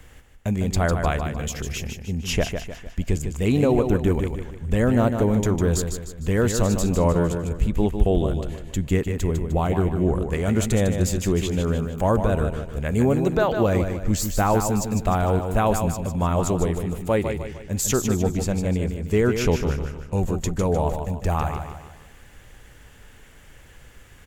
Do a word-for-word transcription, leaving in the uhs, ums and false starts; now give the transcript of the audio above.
and the entire Biden administration in check, because they know what they're doing. They're not going to risk their sons and daughters and the people of Poland to get into a wider war. They understand the situation they're in far better than anyone in the Beltway who's thousands and thousands of miles away from the fighting, and certainly won't be sending any of their children over to go off and die